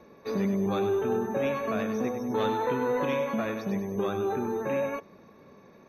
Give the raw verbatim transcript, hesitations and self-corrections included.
six one two three five six one two three five six one two three